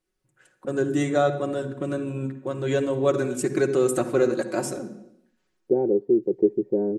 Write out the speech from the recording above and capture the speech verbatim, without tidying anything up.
Cuando él diga, cuando, él- cuando, él- cuando ya no guarden el secreto, está fuera de la casa. Claro, sí, porque si se dan